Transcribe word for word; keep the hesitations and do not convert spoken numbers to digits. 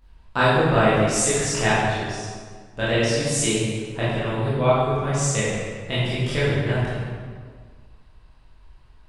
I will buy these six cabbages, but as you see, I can only walk with my stick and can carry nothing.